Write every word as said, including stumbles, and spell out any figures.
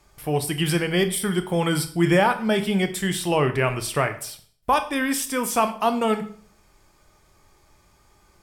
Forster gives it an edge through the corners without making it too slow down the straights. But there is still some unknown